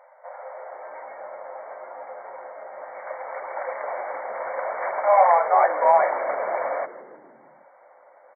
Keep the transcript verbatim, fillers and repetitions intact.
Oh, nice boy.